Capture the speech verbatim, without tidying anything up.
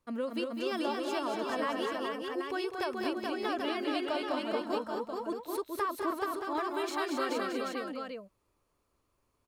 हाम्रो वित्तीय लक्ष्यहरूका लागि उपयुक्त विभिन्न ऋण विकल्पहरूको उत्सुकतापूर्वक अन्वेषण गर्यौं।